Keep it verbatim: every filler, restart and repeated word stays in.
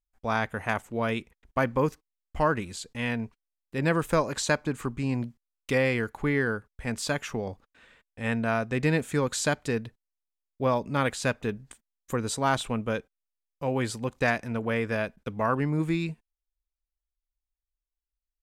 black or half white by both parties, and they never felt accepted for being gay or queer, pansexual, and uh, they didn't feel accepted, well, not accepted for this last one, but always looked at in the way that the Barbie movie